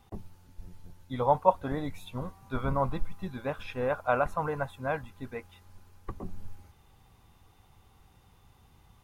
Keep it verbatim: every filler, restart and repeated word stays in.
Il remporte l'élection, devenant député de Verchères à l'Assemblée nationale du Québec.